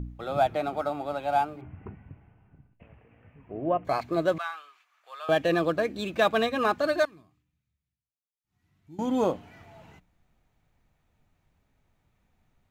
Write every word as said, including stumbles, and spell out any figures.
පොළොව වැටෙනකොට මොකද කරන්නේ? ඌවා ප්‍රශ්නද බං? පොළොව වැටෙනකොට කිරි කපන එක නතර කරනවා. ගුරුවෝ